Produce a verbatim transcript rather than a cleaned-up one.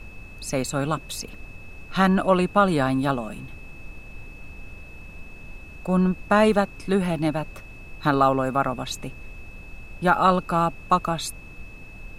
seisoi lapsi. Hän oli paljain jaloin. Kun päivät lyhenevät, hän lauloi varovasti, ja alkaa pakastaa.